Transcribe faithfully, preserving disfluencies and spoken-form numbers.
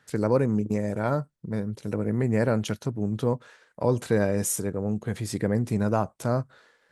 Mentre lavoro in miniera mentre lavoro in miniera a un certo punto, oltre a essere comunque fisicamente inadatta